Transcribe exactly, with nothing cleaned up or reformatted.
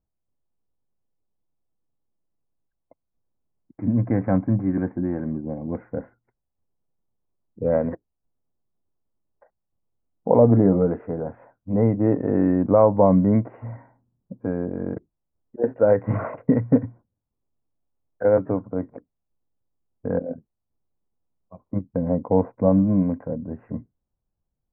Günlük yaşantının cilvesi diyelim biz ona. Boş ver. Yani olabiliyor böyle şeyler. Neydi? Ee, love bombing, ee, gaslighting, kara toprak. Ee, Ghosting'den, ghostlandın mı kardeşim?